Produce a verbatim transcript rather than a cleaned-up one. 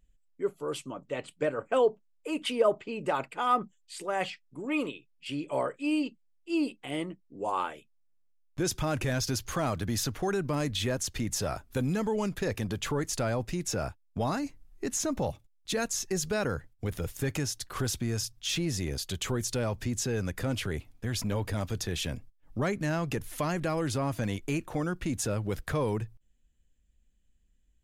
your first month. That's BetterHelp, H-E-L-P dot com slash Greeny, G R E E N Y. This podcast is proud to be supported by Jets Pizza, the number one pick in Detroit-style pizza. Why? It's simple. Jets is better. With the thickest, crispiest, cheesiest Detroit-style pizza in the country, there's no competition. Right now, get five dollars off any eight-corner pizza with code